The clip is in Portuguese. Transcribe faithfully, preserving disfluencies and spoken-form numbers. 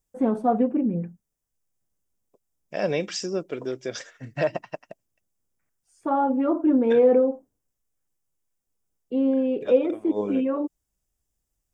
Assim, eu só vi o primeiro. É, nem precisa perder o tempo. Só vi o primeiro. E Eu esse vou ver. filme